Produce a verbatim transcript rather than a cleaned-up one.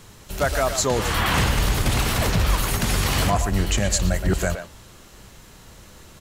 Back up, soldier. I'm offering you a chance to make your family.